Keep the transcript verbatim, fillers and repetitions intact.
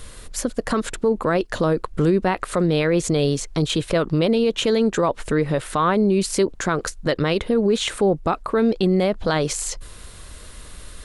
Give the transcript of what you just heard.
of the comfortable greatcoat blew back from Mary's knees, and she felt many a chilling drop through her fine new silk trunks that made her wish for buckram in their place.